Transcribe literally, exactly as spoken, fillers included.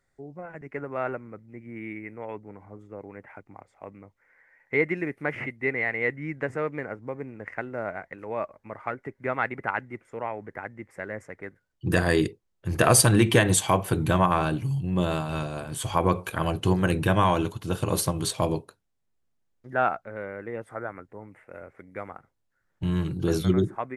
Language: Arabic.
وبعد كده بقى لما بنيجي نقعد ونهزر ونضحك مع اصحابنا، هي دي اللي بتمشي الدنيا يعني. هي دي ده سبب من اسباب ان خلى اللي هو مرحلة الجامعة دي بتعدي بسرعة وبتعدي بسلاسة كده. ده حقيقي. انت اصلا ليك يعني صحاب في الجامعة اللي هم صحابك عملتهم من الجامعة، ولا كنت داخل اصلا بصحابك؟ لا، آه ليا صحابي عملتهم في في الجامعة. امم بس لان انا دول. صحابي